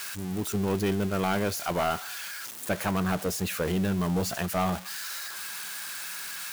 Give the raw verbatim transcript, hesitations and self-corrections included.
wozu Neuseeland in der Lage ist, aber da kann man halt das nicht verhindern. Man muss einfach